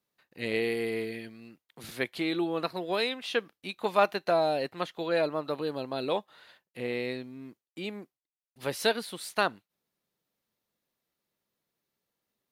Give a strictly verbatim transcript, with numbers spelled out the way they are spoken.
וכאילו אנחנו רואים שהיא קובעת את, ה, את מה שקורה, על מה מדברים, על מה לא. אם וסרס הוא סתם.